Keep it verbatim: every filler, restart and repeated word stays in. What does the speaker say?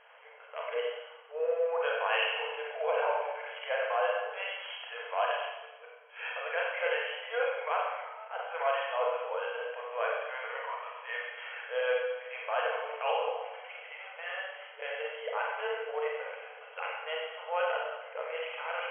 Okay. Ohne Wein und im Urlaub würde ich gerne mal nicht weinen. Also ganz ehrlich, irgendwann hat sie mal die Schnauze voll von so einem schönen Ökosystem äh, wie dem Wald. Aber genauso unbedingt ist mir, äh, die Anden, ohne jetzt ein bestimmtes Land nennen zu wollen, also südamerikanische